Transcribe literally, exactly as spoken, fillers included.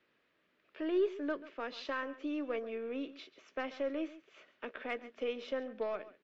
Please look for Shanti when you reach Specialists Accreditation Board.